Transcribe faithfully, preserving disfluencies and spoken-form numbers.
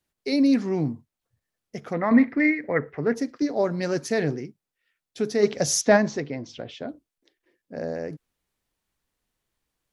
any room, economically or politically or militarily, to take a stance against Russia. Uh,